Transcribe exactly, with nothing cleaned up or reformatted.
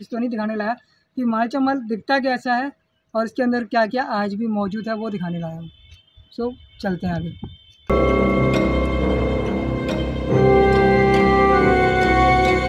तो नहीं दिखाने लाया कि माल चावल दिखता कैसा है और इसके अंदर क्या क्या आज भी मौजूद है वो दिखाने लाया हूँ। सो चलते हैं आगे।